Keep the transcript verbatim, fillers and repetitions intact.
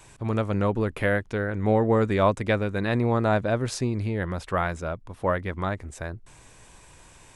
Someone of a nobler character and more worthy altogether than anyone I've ever seen here must rise up before I give my consent.